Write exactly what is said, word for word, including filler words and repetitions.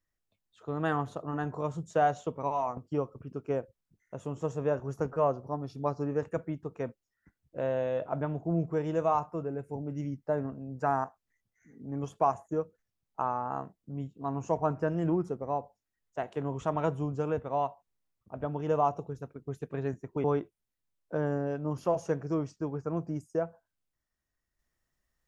secondo me non, so, non è ancora successo, però anch'io ho capito che, adesso non so se è vera questa cosa, però mi è sembrato di aver capito che eh, abbiamo comunque rilevato delle forme di vita in, già nello spazio a, ma non so quanti anni luce, però cioè, che non riusciamo a raggiungerle, però abbiamo rilevato questa, queste presenze qui. Poi eh, non so se anche tu hai visto questa notizia,